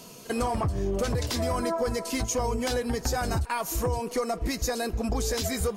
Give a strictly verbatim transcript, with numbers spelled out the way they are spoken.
noma twende kilioni kwenye kichwa unywele nimechana afro nkiona picha na nikumbusha nzizo